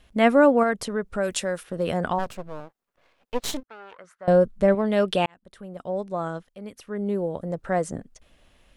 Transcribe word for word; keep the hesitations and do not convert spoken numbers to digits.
never a word to reproach her for the unalterable. It should be as though there were no gap between the old love and its renewal in the present.